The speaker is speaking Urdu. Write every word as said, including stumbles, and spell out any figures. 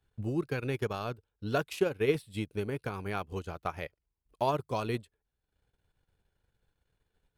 عبور کرنے کے بعد لکشیا ریس جیتنے میں کامیاب ہو جاتا ہے اور کالج